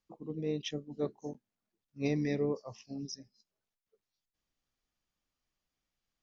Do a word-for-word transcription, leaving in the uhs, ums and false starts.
amakuru menshi avuga ko Mwemero afunze